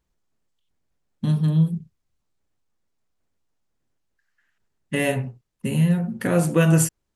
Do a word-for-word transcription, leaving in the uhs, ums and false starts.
Uhum. É, tem aquelas bandas.